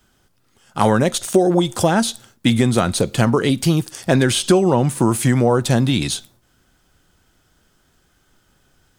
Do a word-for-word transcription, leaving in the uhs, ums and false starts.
Our next four-week class begins on September eighteenth, and there's still room for a few more attendees.